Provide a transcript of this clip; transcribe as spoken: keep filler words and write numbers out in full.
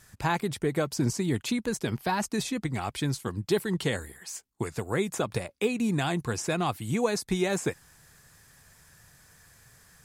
Package pickups and see your cheapest and fastest shipping options from different carriers with rates up to eighty-nine percent off U S P S.